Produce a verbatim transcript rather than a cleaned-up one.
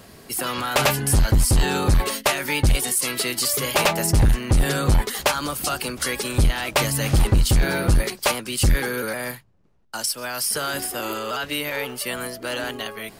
He's on my left inside the sewer. Every day's the same shit, just to hate that's kinda newer. I'm a fucking prick and yeah, I guess that can't be truer. Can't be truer. I swear I suck though, I be hurting feelings but I never